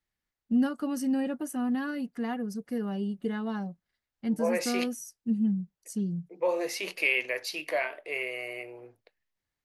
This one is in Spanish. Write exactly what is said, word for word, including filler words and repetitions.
No, como si no hubiera pasado nada y claro, eso quedó ahí grabado. Vos Entonces decís, todos, ujú, sí. vos decís que la chica, eh,